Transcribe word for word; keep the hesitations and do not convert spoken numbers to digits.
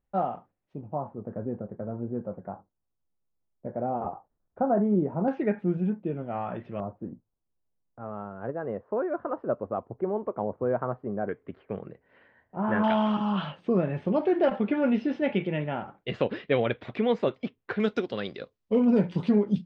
が、そのファーストとかゼータとかダブルゼータとか。だから、かなり話が通じるっていうのが一番熱い。ああ、あれだね。そういう話だとさ、ポケモンとかもそういう話になるって聞くもんね。なんか、ああ、そうだね。その点ではポケモン履修しなきゃいけないな。え、そう。でも俺ポケモンさ、一回もやったことないんだよ。俺もね、ポケモン一